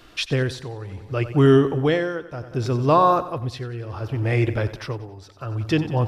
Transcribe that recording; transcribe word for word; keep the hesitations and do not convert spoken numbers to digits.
their story. Like, we're aware that there's a lot of material has been made about the Troubles, and we didn't want